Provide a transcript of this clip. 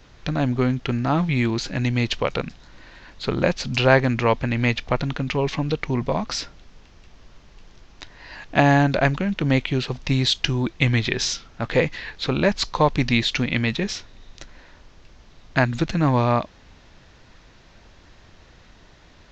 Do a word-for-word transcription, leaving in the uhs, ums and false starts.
then I'm going to now use an image button. So let's drag and drop an image button control from the toolbox. And I'm going to make use of these two images. Okay, so let's copy these two images, and within our